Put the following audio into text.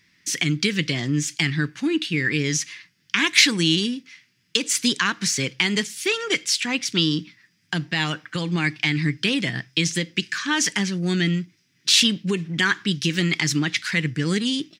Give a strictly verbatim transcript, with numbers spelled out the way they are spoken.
and dividends. And her point here is actually it's the opposite. And the thing that strikes me about Goldmark and her data is that because as a woman, she would not be given as much credibility